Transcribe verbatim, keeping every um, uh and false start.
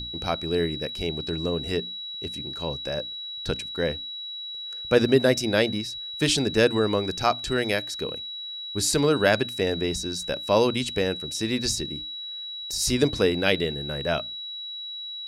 popularity that came with their lone hit, if you can call it that, Touch of Grey. By the mid nineteen nineties, Fish and the Dead were among the top touring acts going, with similar rabid fan bases that followed each band from city to city to see them play night in and night out.